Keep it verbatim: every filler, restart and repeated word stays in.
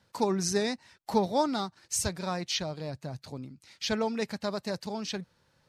כל זה, קורונה סגרה את שערי התיאטרונים. שלום לכתב התיאטרון של